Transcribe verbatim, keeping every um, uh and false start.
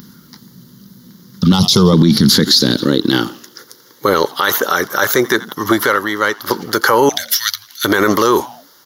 I'm not sure what we can fix that right now. Well, I th I, I think that we've got to rewrite the code for the men in blue.